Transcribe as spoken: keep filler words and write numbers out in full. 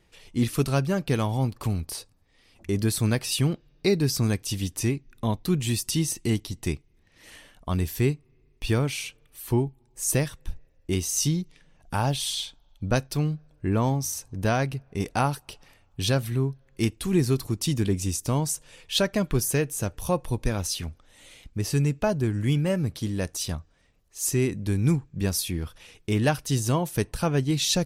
Il faudra bien qu'elle en rende compte, et de son action et de son activité en toute justice et équité. En effet, pioche, faux, serpe, et scie, hache, bâton, lance, dague et arc, javelot et tous les autres outils de l'existence, chacun possède sa propre opération. Mais ce n'est pas de lui-même qu'il la tient, c'est de nous, bien sûr, et l'artisan fait travailler chacun